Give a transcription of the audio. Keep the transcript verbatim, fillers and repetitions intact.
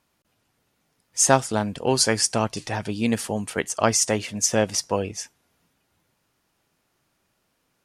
Southland also started to have a uniform for its ice station service boys.